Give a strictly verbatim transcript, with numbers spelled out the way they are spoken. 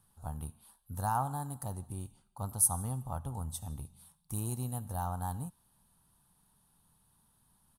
కలపండి. ద్రావణాన్ని కదిపి కొంత సమయం పాటు ఉంచండి. తేరిన ద్రావణాన్ని